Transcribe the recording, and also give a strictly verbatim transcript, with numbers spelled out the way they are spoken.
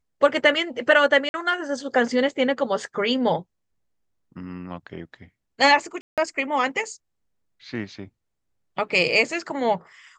Porque también, pero también una de sus canciones tiene como screamo. Mm, ok, ok. ¿Has escuchado screamo antes? Sí, sí. Ok, ese es como